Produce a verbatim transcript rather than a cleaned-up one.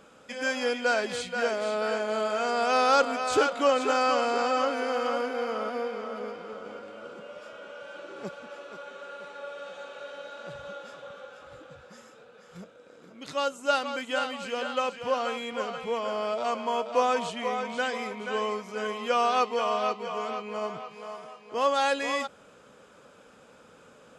لشگر چه کنم میخواستم بگم ایشالله پایین پا اما باشیم نه این روزه یا ابا عبدالله و ولی